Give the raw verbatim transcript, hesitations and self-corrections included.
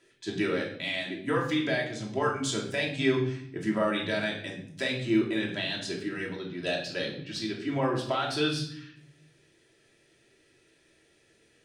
to do it. And your feedback is important, so thank you if you've already done it, and thank you in advance if you're able to do that today. We just need a few more responses.